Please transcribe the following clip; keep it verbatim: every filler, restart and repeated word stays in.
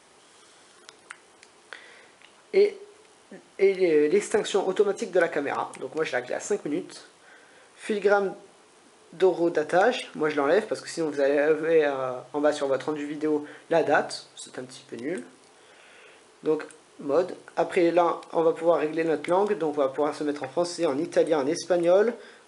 Et, et l'extinction automatique de la caméra. Donc moi je l'ai réglé à cinq minutes. Filigrane d'euro datage, moi je l'enlève parce que sinon vous allez euh, en bas sur votre rendu vidéo la date, c'est un petit peu nul. Donc mode, après là on va pouvoir régler notre langue, donc on va pouvoir se mettre en français, en italien, en espagnol,